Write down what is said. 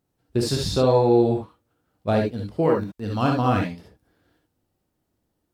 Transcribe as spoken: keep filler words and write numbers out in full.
This is so, like, important in my mind.